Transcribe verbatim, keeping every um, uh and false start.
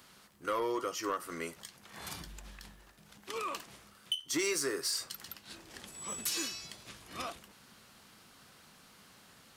No, don't you run from me. Jesus!